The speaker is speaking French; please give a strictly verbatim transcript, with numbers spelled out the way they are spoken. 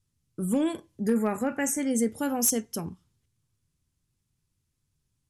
vont devoir repasser les épreuves en septembre.